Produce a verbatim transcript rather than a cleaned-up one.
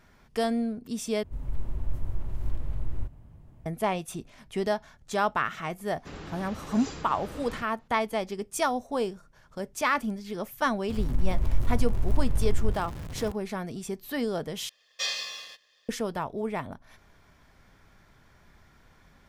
跟一些人在一起，觉得只要把孩子好像很保护他，待在这个教会和家庭的这个范围里面，他就不会接触到社会上的一些罪恶的事，受到污染了。